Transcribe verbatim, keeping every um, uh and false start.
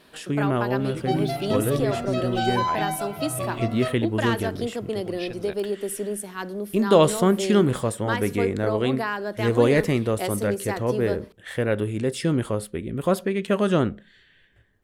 para o pagamento do refis, que é o programa de recuperação fiscal. O prazo aqui em Campina Grande deveria ter sido encerrado no final de novembro, mas foi prorrogado até amanhã. Essa iniciativa خرد و حیله چی رو میخواست بگه؟ میخواست بگه که آقا جان